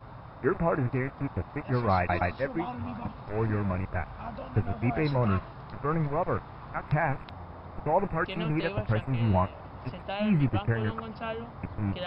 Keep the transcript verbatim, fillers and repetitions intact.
Your part is guaranteed to fit your ride by every time or your money back. Because with eBay Motors, you're burning rubber, not cash. With all the parts you need at the prices you want, it's easy to carry your car.